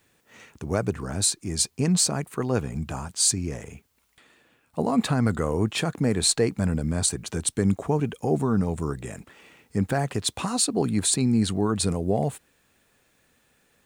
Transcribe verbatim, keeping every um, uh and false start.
The web address is insight for living dot c a. A long time ago, Chuck made a statement and a message that's been quoted over and over again. In fact, it's possible you've seen these words in a wall.